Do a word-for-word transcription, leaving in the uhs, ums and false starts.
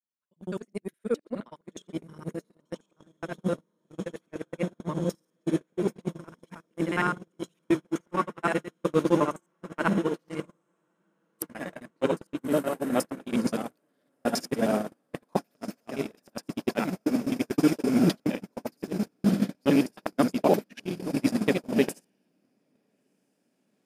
Wo Sie die Befürchtung aufgeschrieben haben, dass man muss die positiven Nachrichten lernen, sich gut vorbereitet oder sowas dann loslegen. So, es geht mir darum, was du eben sagst, dass der Kopf dann frei ist, dass die Gedanken und die Befürchtungen nicht mehr im Kopf sind, sondern jetzt haben sie aufgeschrieben, um diesen Text